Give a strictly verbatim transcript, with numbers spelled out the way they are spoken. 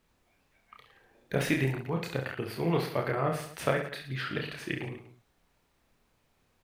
Dass sie den Geburtstag ihres Sohnes vergaß, zeigt, wie schlecht es ihr ging.